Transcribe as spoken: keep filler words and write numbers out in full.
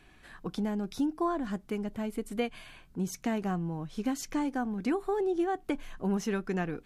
沖縄の近郊ある発展が大切で、西海岸も東海岸も両方にぎわって面白くなる